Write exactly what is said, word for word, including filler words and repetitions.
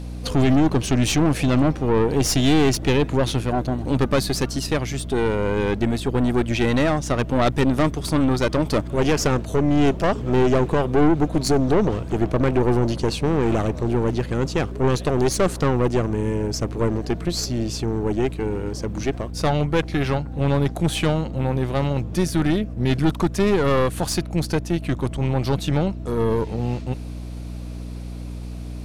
trouver mieux comme solution finalement pour essayer et espérer pouvoir se faire entendre? On ne peut pas se satisfaire juste euh, des mesures au niveau du G N R, ça répond à à peine vingt pour cent de nos attentes. On va dire que c'est un premier pas, mais il y a encore beau, beaucoup de zones d'ombre. Il y avait pas mal de revendications et il a répondu, on va dire, qu'à un tiers. Pour l'instant on est soft, hein, on va dire, mais ça pourrait monter plus si, si on voyait que ça bougeait pas. Ça embête les gens, on en est conscient, on en est vraiment désolé, mais de l'autre côté, euh, force est de constater que quand on demande gentiment, euh, on, on